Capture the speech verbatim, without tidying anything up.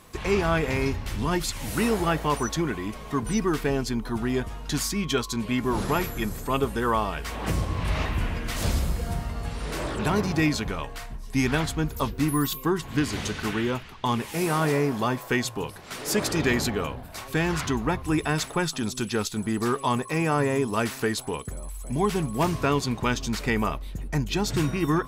A I A, life's real-life opportunity for Bieber fans in Korea to see Justin Bieber right in front of their eyes. ninety days ago, the announcement of Bieber's first visit to Korea on A I A Live Facebook. sixty days ago, fans directly asked questions to Justin Bieber on A I A Live Facebook. More than one thousand questions came up, and Justin Bieber